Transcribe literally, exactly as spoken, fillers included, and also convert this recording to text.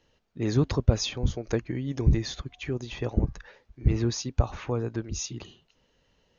Les autres patients sont accueillis dans des structures différentes, mais aussi parfois à domicile.